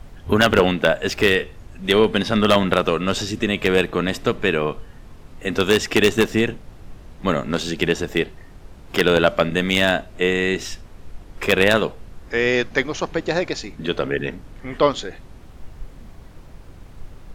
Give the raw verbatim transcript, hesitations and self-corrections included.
Una pregunta, es que llevo pensándola un rato, no sé si tiene que ver con esto, pero entonces quieres decir, bueno, no sé si quieres decir, que lo de la pandemia es creado. Eh, tengo sospechas de que sí. Yo también, ¿eh? Entonces,